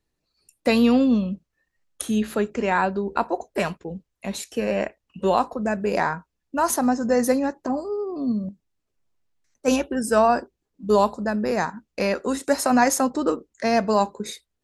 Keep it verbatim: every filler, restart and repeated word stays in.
Tem um que foi criado há pouco tempo. Acho que é Bloco da B A. Nossa, mas o desenho é tão. Tem episódio Bloco da B A. É, os personagens são tudo é, blocos.